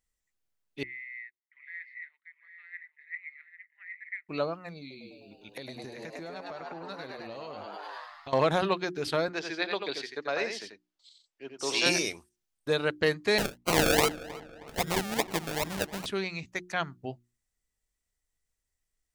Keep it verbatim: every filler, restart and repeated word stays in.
Y tú le decías, ok, ¿cuánto es el interés? Y ellos mismos ahí te calculaban el, el interés que te iban a pagar con una calculadora. Ahora lo que te saben decir es lo que el sistema dice. Entonces, sí. De repente, lo que me llama la atención en este campo